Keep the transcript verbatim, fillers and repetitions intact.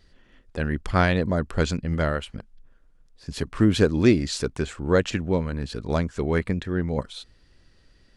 than repine at my present embarrassment, since it proves at least that this wretched woman is at length awakened to remorse.